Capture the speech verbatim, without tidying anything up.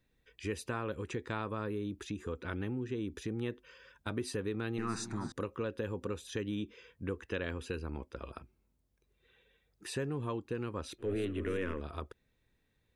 že stále očekává její příchod a nemůže ji přimět, aby se vymanila z toho prokletého prostředí, do kterého se zamotala. Ksenu Hautenova zpověď dojala a